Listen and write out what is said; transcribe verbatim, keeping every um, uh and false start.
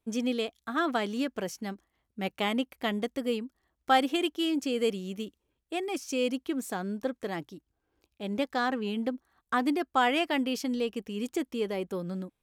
എഞ്ചിനിലെ ആ വലിയ പ്രശ്നം മെക്കാനിക് കണ്ടെത്തുകയും പരിഹരിക്കുകയും ചെയ്ത രീതി എന്നെ ശരിക്കും സംതൃപ്തനാക്കി. എൻറെ കാർ വീണ്ടും അതിന്റെ പഴയ കണ്ടീഷനിലേക്ക് തിരിച്ചെത്തിയതായി തോന്നുന്നു.